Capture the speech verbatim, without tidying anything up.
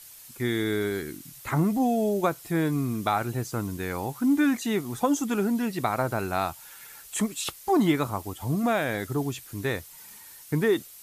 그 당부 같은 말을 했었는데요. 흔들지 선수들을 흔들지 말아달라. 십 분 이해가 가고 정말 그러고 싶은데 근데